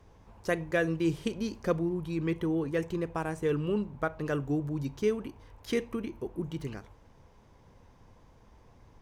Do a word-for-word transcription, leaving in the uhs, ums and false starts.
caggal nde heeɗi kabaruji météo yaltine paracel mum batgal gobuji kewɗi certuɗi o udditi ngal